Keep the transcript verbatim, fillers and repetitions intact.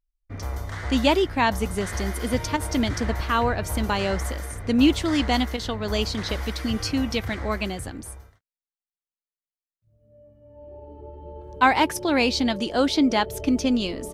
The Yeti crab's existence is a testament to the power of symbiosis, the mutually beneficial relationship between two different organisms. Our exploration of the ocean depths continues,